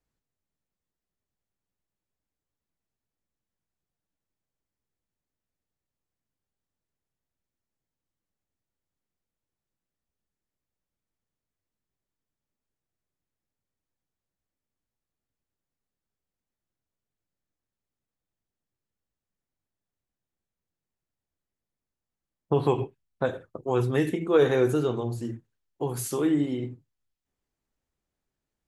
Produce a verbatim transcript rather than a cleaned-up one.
哦，还我没听过耶还有这种东西哦，所以